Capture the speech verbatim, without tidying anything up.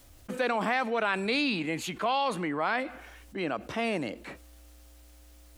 If they don't have what I need, and she calls me, right? Be in a panic.